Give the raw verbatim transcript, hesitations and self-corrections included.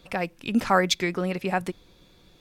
I encourage Googling it if you have the